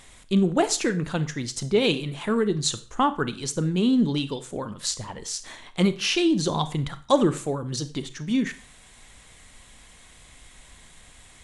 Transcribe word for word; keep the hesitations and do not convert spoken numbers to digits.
In Western countries today, inheritance of property is the main legal form of status, and it shades off into other forms of distribution.